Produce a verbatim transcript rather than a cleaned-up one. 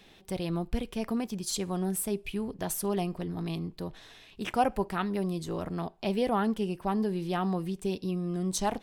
Perché, come ti dicevo, non sei più da sola in quel momento. Il corpo cambia ogni giorno. È vero anche che quando viviamo vite in un certo